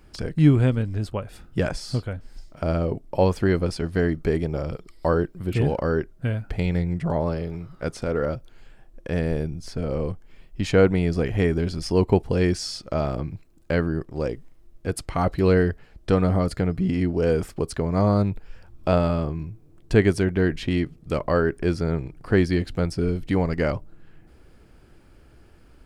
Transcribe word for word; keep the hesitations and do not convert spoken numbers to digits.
sick. You, him, and his wife. Yes. Okay. Uh, all three of us are very big into art, visual yeah. art, yeah. painting, drawing, et cetera. And so he showed me, he's like, hey, there's this local place. Um, every like, it's popular. Don't know how it's going to be with what's going on. Um, tickets are dirt cheap. The art isn't crazy expensive. Do you want to go?